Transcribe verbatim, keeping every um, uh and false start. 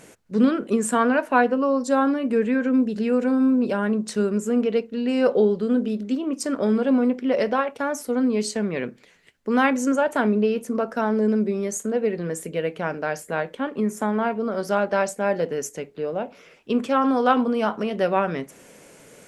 Bunun insanlara faydalı olacağını görüyorum, biliyorum. Yani çağımızın gerekliliği olduğunu bildiğim için onları manipüle ederken sorun yaşamıyorum. Bunlar bizim zaten Milli Eğitim Bakanlığı'nın bünyesinde verilmesi gereken derslerken insanlar bunu özel derslerle destekliyorlar. İmkanı olan bunu yapmaya devam et.